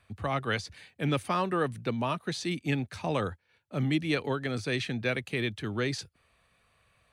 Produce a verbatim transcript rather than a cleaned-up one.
Progress and the founder of Democracy in Color, a media organization dedicated to race